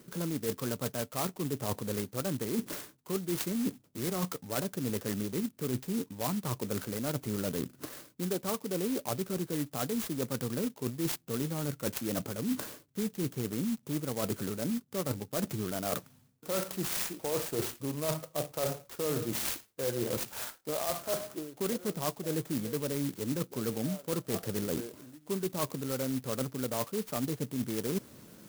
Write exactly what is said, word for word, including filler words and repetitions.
கிழமை மேற்கொள்ளப்பட்ட கார்குண்டு தாக்குதலை தொடர்ந்து குர்திஷின் ஈராக் வடக்கு நிலைகள் மீது துருக்கி வான் தாக்குதல்களை நடத்தியுள்ளது. இந்த தாக்குதலை அதிகாரிகள் தடை செய்யப்பட்டுள்ள குர்திஷ் தொழிலாளர் கட்சி எனப்படும் பி கே கேவின் தீவிரவாதிகளுடன் தொடர்பு படுத்தியுள்ளனர். குறித்த தாக்குதலுக்கு இதுவரை எந்த குழுவும் பொறுப்பேற்கவில்லை. குண்டு தாக்குதலுடன் தொடர்புள்ளதாக சந்தேகத்தின் பேரில்